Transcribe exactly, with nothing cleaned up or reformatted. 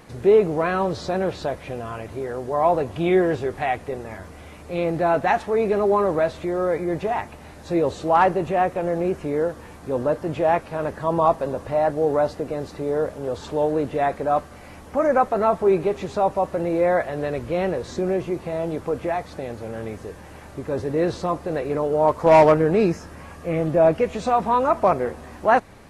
Big round center section on it here where all the gears are packed in there. And uh, that's where you're going to want to rest your, your jack. So you'll slide the jack underneath here, you'll let the jack kind of come up and the pad will rest against here, and you'll slowly jack it up. Put it up enough where you get yourself up in the air, and then again, as soon as you can, you put jack stands underneath it, because it is something that you don't want to crawl underneath and uh, get yourself hung up under it. Last